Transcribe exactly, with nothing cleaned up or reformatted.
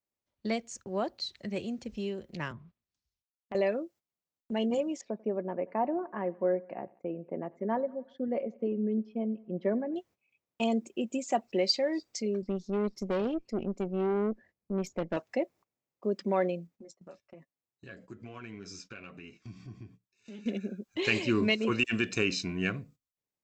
Let's watch the interview now. Hello, my name is Rocío Bernabé Caro. I work at the Internationale Hochschule S D in München in Germany, and it is a pleasure to be here today to interview Mister Bobke. Good morning, Mister Bobke. Yeah, good morning, Missus Bernabé. Thank you Many... for the invitation. Yeah.